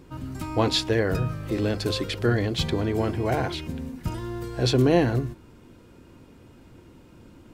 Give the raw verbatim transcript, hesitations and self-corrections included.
Once there, he lent his experience to anyone who asked. As a man,